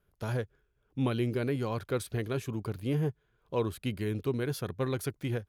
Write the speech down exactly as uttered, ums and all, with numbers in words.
ہے۔ ملنگا نے یارکرز پھینکنا شروع کر دیے ہیں اور اس کی گیند تو میرے سر پر لگ سکتی ہے۔